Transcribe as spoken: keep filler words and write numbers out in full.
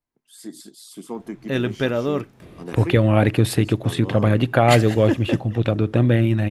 Se, se, se sono te che El riesci Imperador. a andare Porque é uma área que eu sei que eu consigo trabalhar de casa, eu gosto de mexer com computador também, né?